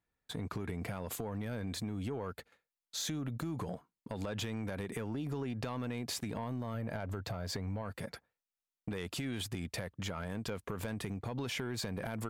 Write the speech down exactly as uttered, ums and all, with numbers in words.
including California and New York, sued Google, alleging that it illegally dominates the online advertising market. They accused the tech giant of preventing publishers and advertisers